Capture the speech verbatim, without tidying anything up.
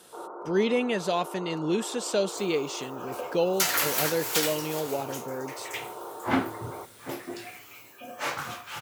Breeding is often in loose association with gulls or other colonial waterbirds.